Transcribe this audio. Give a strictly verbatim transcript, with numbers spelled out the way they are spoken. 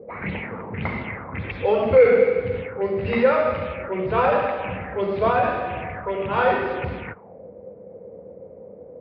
Und fünf. Und vier. Und drei. Und zwei. Und eins.